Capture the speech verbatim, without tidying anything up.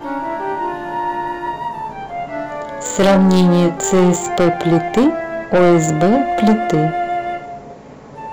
Сравнение цэ эс пэ плиты, о эс бэ плиты.